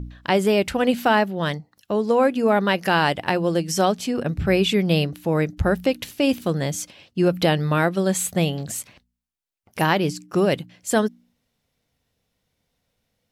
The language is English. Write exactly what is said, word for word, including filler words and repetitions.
Isaiah twenty-five one. O Lord, you are my God. I will exalt you and praise your name, for in perfect faithfulness you have done marvelous things. God is good. Psalm